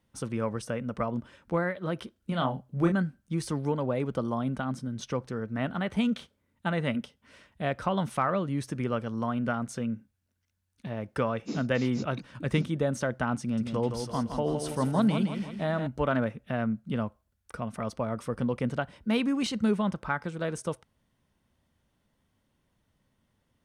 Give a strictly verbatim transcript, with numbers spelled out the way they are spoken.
massively overstating the problem, where, like, you know, women used to run away with the line dancing instructor of men. And I think, and I think, uh, Colin Farrell used to be like a line dancing uh, guy, and then he, I, I think he then started dancing in clubs, clubs on poles for money. money. Um, but anyway, um, you know, Colin Farrell's biographer can look into that. Maybe we should move on to Packers related stuff.